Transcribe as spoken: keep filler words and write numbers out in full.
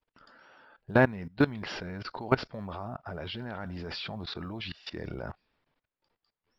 L'année deux mille seize correspondra à la généralisation de ce logiciel.